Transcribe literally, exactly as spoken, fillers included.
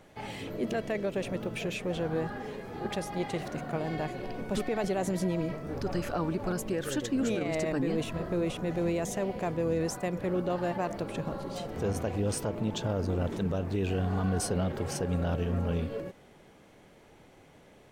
I dlatego żeśmy tu przyszły, żeby uczestniczyć w tych kolędach, pośpiewać razem z nimi. Tutaj w auli po raz pierwszy, czy już Nie, byłyście Panie? byłyśmy, byłyśmy, były jasełka, były występy ludowe, warto przychodzić. To jest taki ostatni czas, a tym bardziej, że mamy senatów, seminarium, no i